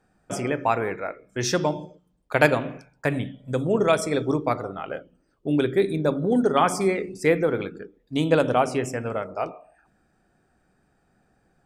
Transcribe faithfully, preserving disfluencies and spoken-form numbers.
ராசிகளை பார்வையிடுறார். ரிஷபம், கடகம், கன்னி இந்த மூன்று ராசிகளை குரு பார்க்கறதுனால உங்களுக்கு இந்த மூன்று ராசியை சேர்ந்தவர்களுக்கு, நீங்கள் அந்த ராசியை சேர்ந்தவராக இருந்தால்